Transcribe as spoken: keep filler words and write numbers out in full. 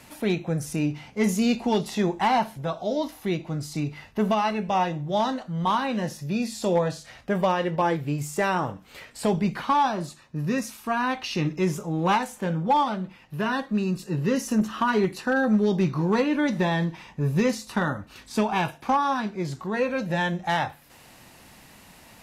frequency is equal to F, the old frequency, divided by one minus V source divided by V sound. So because this fraction is less than one, that means this entire term will be greater than this term. So F prime is greater than F.